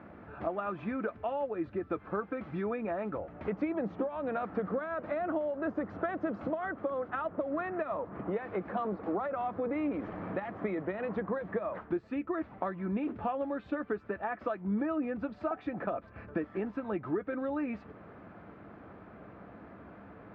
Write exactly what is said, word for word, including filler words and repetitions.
allows you to always get the perfect viewing angle. It's even strong enough to grab and hold this expensive smartphone out the window, yet it comes right off with ease. That's the advantage of GripGo. The secret? Our unique polymer surface that acts like millions of suction cups that instantly grip and release